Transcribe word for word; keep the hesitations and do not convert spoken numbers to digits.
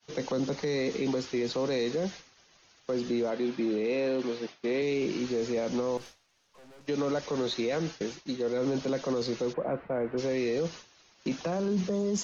Te cuento que investigué sobre ella, pues vi varios videos, no sé qué, y yo decía, no, yo no la conocí antes, y yo realmente la conocí fue a través de ese video, y tal vez